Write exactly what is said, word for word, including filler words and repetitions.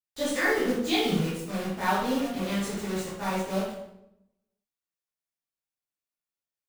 Just earned it with Ginny, he explained proudly, in answer to her surprised look.